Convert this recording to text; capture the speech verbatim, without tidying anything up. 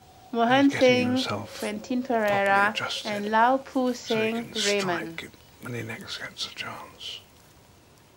Mohan Singh, Quentin Pereira, and Lau Pu Singh Raymond. When he next gets a chance.